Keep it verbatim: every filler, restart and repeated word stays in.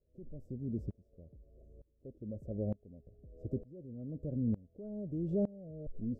Que pensez-vous de cette histoire? Faites-le moi savoir en commentaire. Cet épisode est maintenant terminé. Quoi, déjà? Oui,